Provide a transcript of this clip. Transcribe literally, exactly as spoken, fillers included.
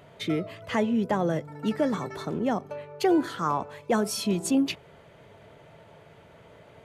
时，他遇到了一个老朋友，正好要去京城。